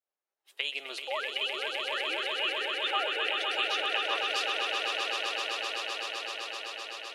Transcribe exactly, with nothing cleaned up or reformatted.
Fagin was born in education at